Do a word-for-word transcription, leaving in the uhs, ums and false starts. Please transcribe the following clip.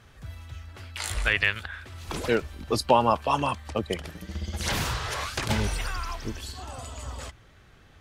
They didn't. Here, let's bomb up. Bomb up. Okay. Oops.